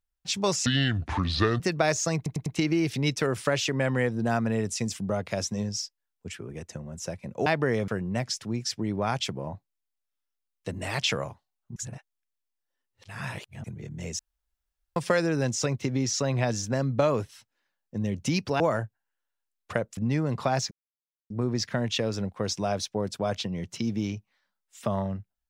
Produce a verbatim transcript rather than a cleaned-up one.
Scene presented by Sling T V. If you need to refresh your memory of the nominated scenes from broadcast news, which we will get to in one second, or library for next week's rewatchable, The Natural. Looks at it. It's going to be amazing. No further than Sling T V, Sling has them both in their deep lab prep for new and classic movies, current shows, and of course live sports watching your T V, phone,